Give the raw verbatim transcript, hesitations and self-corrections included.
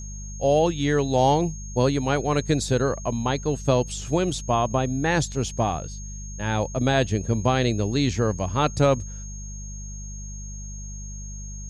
all year long, well, you might want to consider a Michael Phelps Swim Spa by Master Spas. Now, imagine combining the leisure of a hot tub